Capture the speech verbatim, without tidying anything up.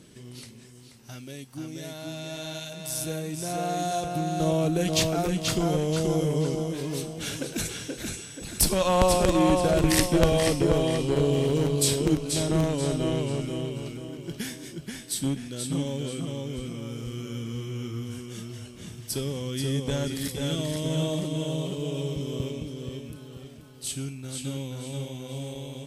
همه گویند زینب ناله کن تو آیی در خیالم چون ننالم چون ننالم تو آیی در خیالم چون ننالم